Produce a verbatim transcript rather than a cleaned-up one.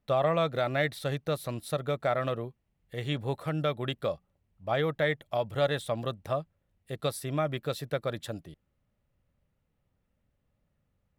ତରଳ ଗ୍ରାନାଇଟ୍ ସହିତ ସଂସର୍ଗ କାରଣରୁ ଏହି ଭୂଖଣ୍ଡଗୁଡ଼ିକ ବାୟୋଟାଇଟ୍ ଅଭ୍ରରେ ସମୃଦ୍ଧ ଏକ ସୀମା ବିକଶିତ କରିଛନ୍ତି ।